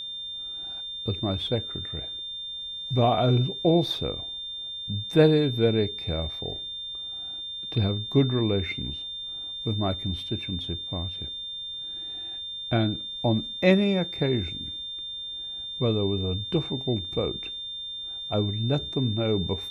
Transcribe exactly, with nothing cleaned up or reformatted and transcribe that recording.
as my secretary. But I was also very, very careful to have good relations with my constituency party. And on any occasion where there was a difficult vote, I would let them know before